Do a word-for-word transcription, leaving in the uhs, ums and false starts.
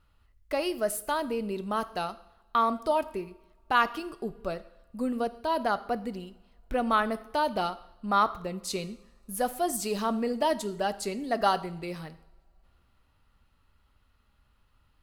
ਕਈ ਵਸਤਾਂ ਦੇ ਨਿਰਮਾਤਾ ਆਮ ਤੌਰ ਤੇ ਪੈਕਿੰਗ ਉੱਪਰ ਗੁਣਵੱਤਾ ਦਾ ਪੱਧਰੀ ਪ੍ਰਮਾਣਕਤਾ ਦਾ ਮਾਪਦੰਡ ਚਿੰਨ੍ਹ ਜ਼ਫ਼ਜ਼ ਜਿਹਾ ਮਿਲਦਾ ਜੁਲਦਾ ਚਿੰਨ੍ਹ ਲਗਾ ਦਿੰਦੇ ਹਨ।